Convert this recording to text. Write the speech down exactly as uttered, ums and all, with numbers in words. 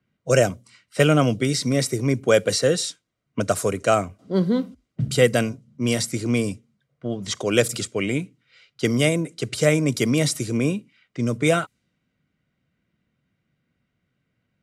Ωραία. Θέλω να μου πεις μια στιγμή που έπεσες, μεταφορικά. Mm-hmm. Ποια ήταν μια στιγμή που δυσκολεύτηκες πολύ και, μια είναι, και ποια είναι και μια στιγμή την οποία